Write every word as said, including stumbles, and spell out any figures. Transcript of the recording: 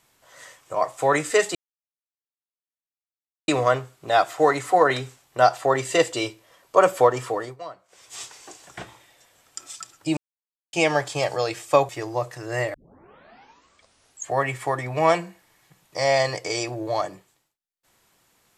not forty fifty-one, not forty forty, not forty fifty, but a forty forty-one. Even the camera can't really focus if you look there. forty forty-one and a one.